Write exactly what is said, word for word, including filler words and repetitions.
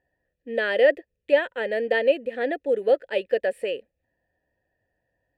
नारद त्या आनंदाने ध्यानपूर्वक ऐकत असे.